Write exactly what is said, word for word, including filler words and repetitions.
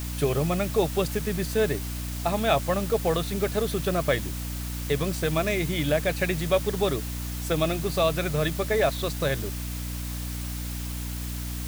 चोरमानଙ୍କ उपस्थिति विषय आमे आपणଙ୍କ पड़ोसीଙ୍କ ठारू सूचना पाइलु एवं सेमाने एही इलाका छाड़ी जिबा पूर्वरु सेमानଙ୍କୁ सहजरे धरि पकाई आश्वस्त हेलु।